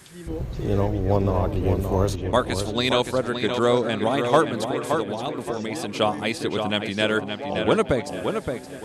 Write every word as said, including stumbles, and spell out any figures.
You know, won the hockey game for us. Marcus Foligno, Frederick Gaudreau, and Ryan Hartman scored for the Wild before Mason Shaw iced it with an empty netter. Winnipeg's Winnipeg's